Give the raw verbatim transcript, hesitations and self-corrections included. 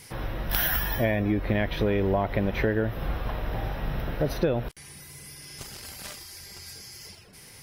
and you can actually lock in the trigger, but still.